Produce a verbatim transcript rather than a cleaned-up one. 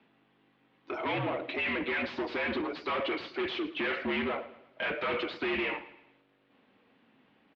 The homer came against Los Angeles Dodgers pitcher Jeff Wheeler at Dodger Stadium.